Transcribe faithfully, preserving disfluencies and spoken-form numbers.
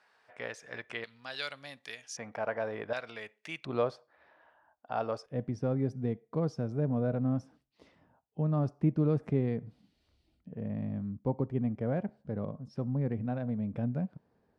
que es el que mayormente se encarga de darle títulos a los episodios de Cosas de Modernos. Unos títulos que eh, poco tienen que ver, pero son muy originales, a mí me encantan.